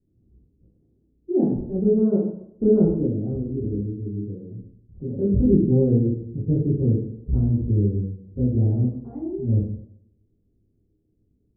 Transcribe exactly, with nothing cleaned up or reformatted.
Yeah, and they're not they're not scary. I don't need either of these movies really. Yeah, they're pretty gory, especially for its time period. But yeah, I don't I know.